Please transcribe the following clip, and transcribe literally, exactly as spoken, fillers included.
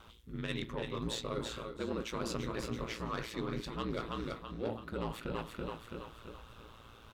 many problems, so they want to try something different, try fueling to hunger. Hunger. What can often, often, often, often.